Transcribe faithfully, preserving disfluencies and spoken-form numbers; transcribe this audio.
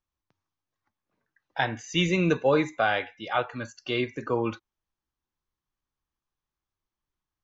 And seizing the boy's bag, the alchemist gave the gold